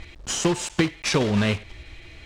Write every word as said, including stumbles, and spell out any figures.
Sospiccione.